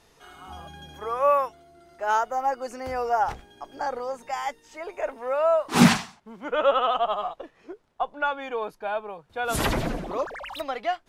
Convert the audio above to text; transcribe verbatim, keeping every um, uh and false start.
Bro कहा था ना कुछ नहीं होगा, अपना रोज का है, चिल कर ब्रो। अपना भी रोज का है ब्रो, चलो। ब्रो मैं मर गया?